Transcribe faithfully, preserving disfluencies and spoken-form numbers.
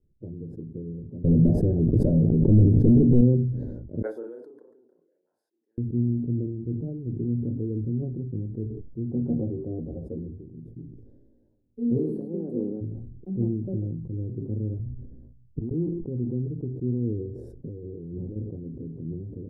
cuando se te, cuando le pase algo, ¿sabes? Como siempre puedes resolver tu problema. Es un inconveniente tal, no tienes que apoyarte en otro, sino que tú estás capacitado para hacerlo tú mismo. Oye, tengo una duda con, con, con la de tu carrera. ¿Tú por dónde te quieres eh, mover cuando te termines de